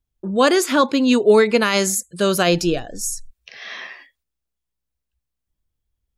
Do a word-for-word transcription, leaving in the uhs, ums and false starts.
what is helping you organize those ideas?